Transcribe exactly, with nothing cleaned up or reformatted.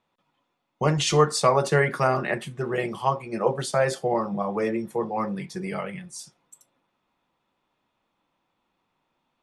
One short, solitary clown entered the ring honking an oversized horn while waving forlornly to the audience.